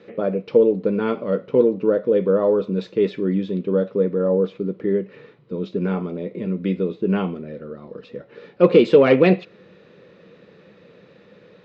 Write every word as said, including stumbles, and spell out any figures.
by the total denom or total direct labor hours. In this case, we're using direct labor hours for the period. Those denominate, and it would be those denominator hours here. Okay, so I went